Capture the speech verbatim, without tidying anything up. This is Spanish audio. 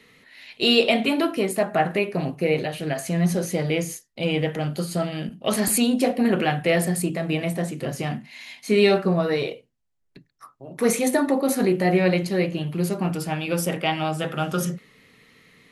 Y entiendo que esta parte como que de las relaciones sociales eh, de pronto son, o sea, sí, ya que me lo planteas así también esta situación, sí digo como de, pues sí está un poco solitario el hecho de que incluso con tus amigos cercanos de pronto